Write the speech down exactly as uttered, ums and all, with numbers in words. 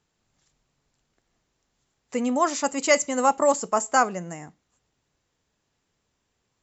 ты не можешь отвечать мне на вопросы поставленные